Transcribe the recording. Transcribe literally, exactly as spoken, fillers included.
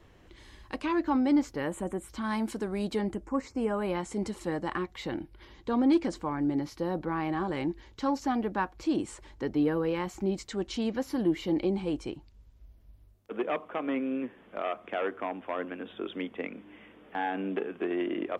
A CARICOM minister says it's time for the region to push the O A S into further action. Dominica's Foreign Minister, Brian Allen, told Sandra Baptiste that the O A S needs to achieve a solution in Haiti. The upcoming uh, CARICOM Foreign Ministers meeting and the